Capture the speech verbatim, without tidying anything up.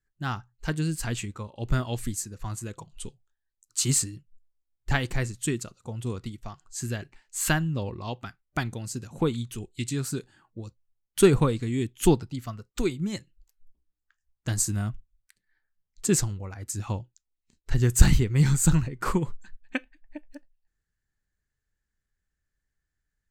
那他就是采取一个 Open Office 的方式在工作。其实他一开始最早的工作的地方是在三楼老板办公室的会议桌，也就是我最后一个月坐的地方的对面。但是呢，自从我来之后，他就再也没有上来过。